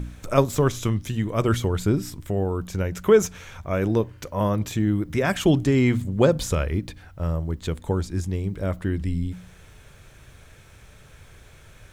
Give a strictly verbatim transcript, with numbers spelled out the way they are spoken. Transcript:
outsourced some few other sources for tonight's quiz. I looked onto the actual Dave website, um, which of course is named after the